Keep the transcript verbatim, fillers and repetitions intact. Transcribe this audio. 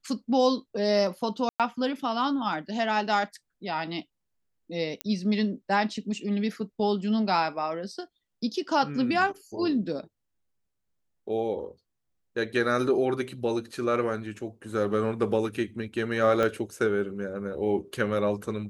futbol e, fotoğrafları falan vardı. Herhalde artık yani e, İzmir'den çıkmış ünlü bir futbolcunun galiba orası. İki katlı hmm. bir yer fulldü. O ya genelde oradaki balıkçılar bence çok güzel. Ben orada balık ekmek yemeyi hala çok severim yani. O Kemeraltı'nın